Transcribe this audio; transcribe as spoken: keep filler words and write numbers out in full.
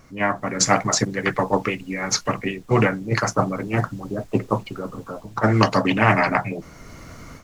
ya pada saat masih menjadi Tokopedia seperti itu, dan ini customer-nya kemudian TikTok juga bergabung, kan notabene anak-anak muda.